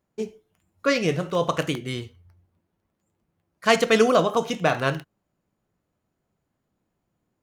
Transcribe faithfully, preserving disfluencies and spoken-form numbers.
ก็ยังเห็นทำตัวปกติดี ใครจะไปรู้ล่ะว่าเขาคิดแบบนั้น